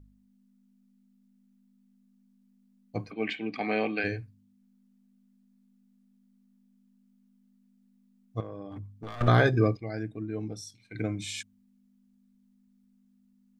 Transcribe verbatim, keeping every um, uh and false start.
ما بتاكلش فول وطعمية ولا ايه؟ آه. انا عادي باكله عادي كل يوم، بس الفكرة مش